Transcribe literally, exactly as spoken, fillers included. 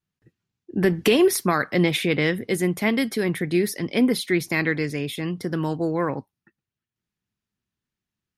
The GameSmart initiative is intended to introduce an industry standardization to the mobile world.